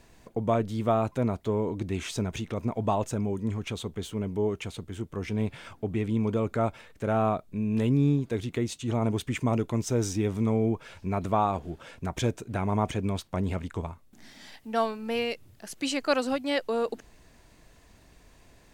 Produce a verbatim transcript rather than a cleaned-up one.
oba díváte na to, když se například na obálce módního časopisu nebo časopisu pro ženy objeví modelka, která není, tak říkají, stíhlá, nebo spíš má dokonce zjevnou nadváhu. Napřed dáma má přednost, paní Havlíková. No, my spíš jako rozhodně... Uh,